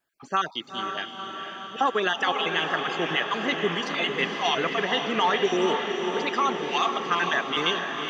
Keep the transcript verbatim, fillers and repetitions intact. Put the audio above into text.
ทราบกี่ทีแล้วว่าเวลาจะเอาไปงานการประชุมเนี่ยต้องให้คุณวิชัยเห็นก่อนแล้วค่อยไปให้พี่น้อยดูไม่ใช่ข้ามหัวประธานแบบนี้